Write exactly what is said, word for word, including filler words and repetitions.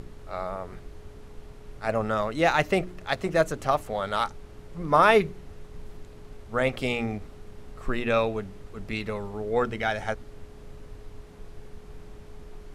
Um, I don't know. Yeah, I think I think that's a tough one. I, my ranking credo would, would be to reward the guy that has